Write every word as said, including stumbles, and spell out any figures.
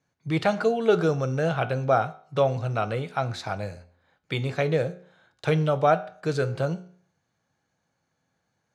बिथांखौ लोगो मोननो हादोंबा दं होननानै आं सानो, बिनिखायनो धन्यबाद गोजोन्थों।